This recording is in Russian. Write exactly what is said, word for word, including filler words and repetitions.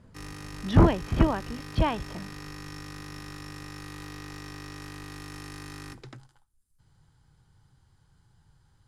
Джой, все, отличайся.